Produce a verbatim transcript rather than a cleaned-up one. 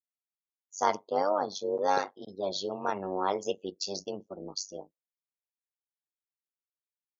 Cerqueu ajuda i llegiu manuals i fitxers d'informació.